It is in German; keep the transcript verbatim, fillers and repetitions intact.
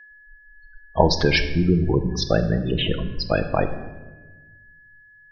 Aus der Spülung wurden zwei männliche und zwei Weibliche.